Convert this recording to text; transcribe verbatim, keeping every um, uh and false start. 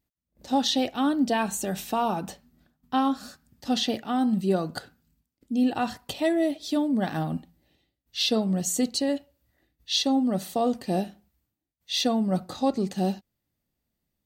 Tá sé an deas ar fad, ach tá sé an bheog. Níl ach ceire sheomra ann, sheomra site, sheomra folca, sheomra codalta,